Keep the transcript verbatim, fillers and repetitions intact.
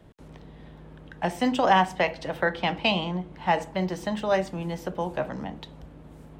A central aspect of her campaign has been to centralize municipal government.